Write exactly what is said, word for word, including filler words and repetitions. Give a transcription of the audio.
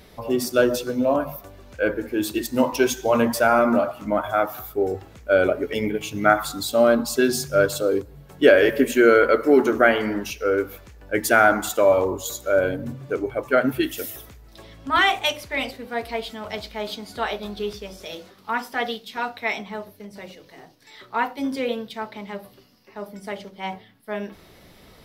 piece later in life, uh, because it's not just one exam like you might have for uh, like your English and maths and sciences. Uh, so yeah, it gives you a, a broader range of exam styles um, that will help you out in the future. My experience with vocational education started in G C S E. I studied childcare and health and social care. I've been doing childcare and health, health and social care from